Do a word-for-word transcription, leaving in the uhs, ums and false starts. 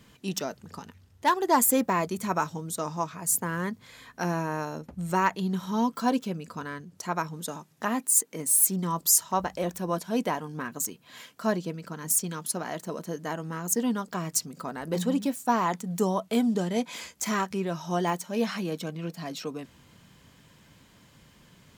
ایجاد میکنه. در مورد دسته بعدی توهمزاها هستن و اینها کاری که میکنن، توهمزاها قطع سیناپس ها و ارتباط های درون مغزی، کاری که میکنن سیناپس ها و ارتباطات درون مغزی رو اینا قطع میکنن، به طوری که فرد دائم داره تغییر حالت های هیجانی رو تجربه